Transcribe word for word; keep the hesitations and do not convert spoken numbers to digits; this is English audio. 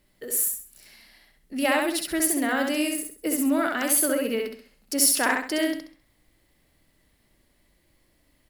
the average person nowadays is more isolated, distracted,